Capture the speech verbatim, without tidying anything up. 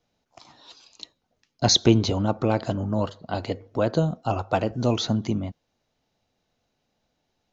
Es penja una placa en honor a aquest poeta a la paret del Sentiment.